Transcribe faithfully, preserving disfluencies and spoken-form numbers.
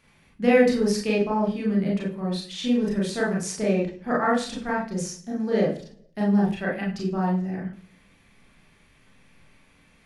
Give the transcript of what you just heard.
There to escape all human intercourse, she with her servants stayed, her arts to practice, and lived, and left her empty body there.